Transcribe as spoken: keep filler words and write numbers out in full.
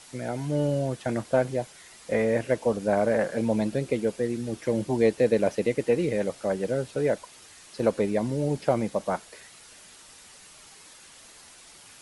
Me da mucha nostalgia es recordar eh, el momento en que yo pedí mucho un juguete de la serie que te dije, de los Caballeros del Zodiaco. Se lo pedía mucho a mi papá.